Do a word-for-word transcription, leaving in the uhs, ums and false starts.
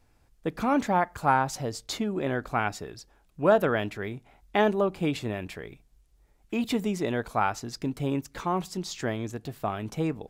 The contract class has two inner classes, weather entry and location entry. Each of these inner classes contains constant strings that define tables.